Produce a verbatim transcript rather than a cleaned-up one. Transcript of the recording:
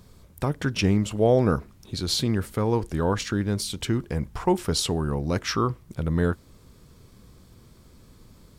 Doctor James Wallner. He's a senior fellow at the R Street Institute and professorial lecturer at American